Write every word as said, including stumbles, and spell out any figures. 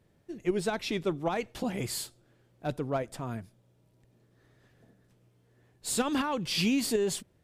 It was actually the right place at the right time. Somehow Jesus